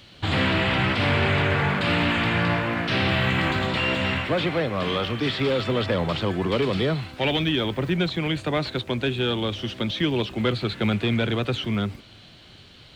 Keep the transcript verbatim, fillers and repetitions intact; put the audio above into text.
Flash F M, les notícies de les deu. Marcel Gorgori, bon dia. Hola, bon dia. El Partit Nacionalista Basc es planteja la suspensió de les converses que manté amb Berri Batasuna.